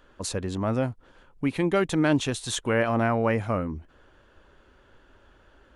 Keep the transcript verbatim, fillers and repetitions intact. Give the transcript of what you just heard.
said his mother. "We can go to Manchester Square on our way home."